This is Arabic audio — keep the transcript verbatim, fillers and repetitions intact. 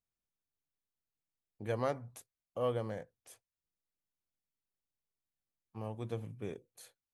جماد. اه جماد. موجودة في البيت.